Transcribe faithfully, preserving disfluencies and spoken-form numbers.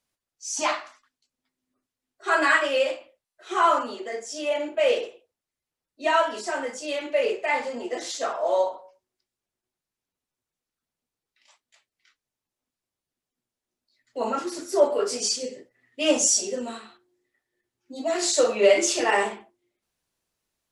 下。靠哪里？靠你的肩背，腰以上的肩背，带着你的手。我们不是做过这些练习的吗？你把手圆起来，